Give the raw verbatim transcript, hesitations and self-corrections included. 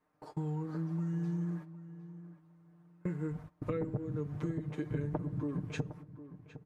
Call me. I wanna be the angry bird.